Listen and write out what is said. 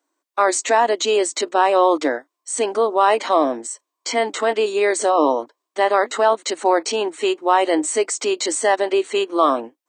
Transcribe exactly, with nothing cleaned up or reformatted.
Our strategy is to buy older, single-wide homes, ten to twenty years old, that are twelve to fourteen feet wide and sixty to seventy feet long.